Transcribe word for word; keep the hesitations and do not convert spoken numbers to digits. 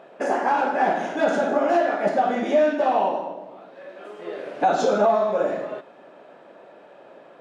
Sacarte de ese problema que está viviendo. A su nombre.